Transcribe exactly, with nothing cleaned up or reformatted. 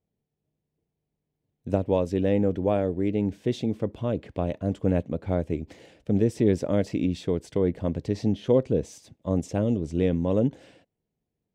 That was Elaine O'Dwyer reading Fishing for Pike by Antoinette McCarthy from this year's R T E Short Story Competition shortlist. On sound was Liam Mullen.